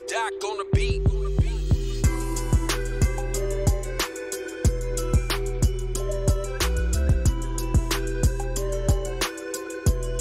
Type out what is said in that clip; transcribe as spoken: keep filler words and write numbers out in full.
Doc on the beat.